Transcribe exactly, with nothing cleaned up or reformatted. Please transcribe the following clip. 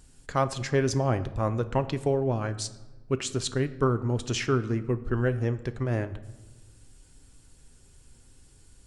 concentrate his mind upon the twenty-four wives, which this great bird most assuredly would permit him to command.